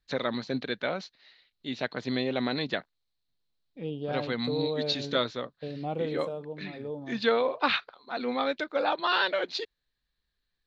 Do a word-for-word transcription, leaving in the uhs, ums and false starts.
cerramos entre todos y sacó así medio la mano y ya. Y Pero ya, y fue tú, muy el, chistoso. el más Y yo, revisado por Maluma. y yo, ah, Maluma me tocó la mano, chi.